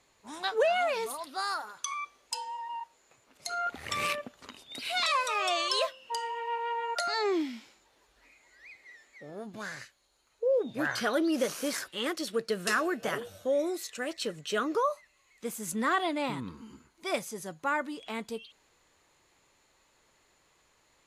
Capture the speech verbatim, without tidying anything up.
Where is... Hey! Mm. You're telling me that this ant is what devoured that whole stretch of jungle? This is not an ant. Hmm. This is a Barbie antic...